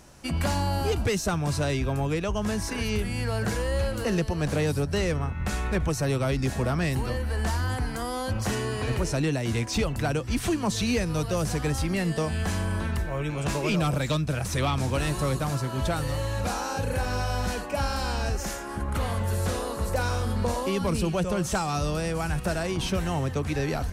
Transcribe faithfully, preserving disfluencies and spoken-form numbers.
Y empezamos ahí, como que lo convencí. Él después me traía otro tema. Después salió Cabildo y Juramento. Después salió La Dirección, claro. Y fuimos siguiendo todo ese crecimiento. Volvimos un poco y nos recontra cebamos con esto que estamos escuchando. Y por supuesto el sábado eh, van a estar ahí. Yo no, me tengo que ir de viaje.